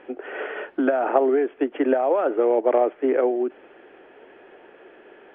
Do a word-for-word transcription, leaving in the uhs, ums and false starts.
لە هەڵوێستێکی لاوازەوە بەڕاستی ئەو